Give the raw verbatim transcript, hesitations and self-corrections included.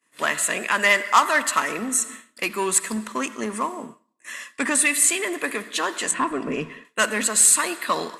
blessing, and then other times it goes completely wrong. Because we've seen in the book of Judges, haven't we, that there's a cycle